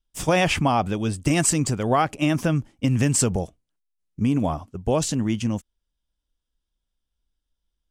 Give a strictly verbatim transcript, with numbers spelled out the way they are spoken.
flash mob that was dancing to the rock anthem Invincible. Meanwhile, the Boston Regional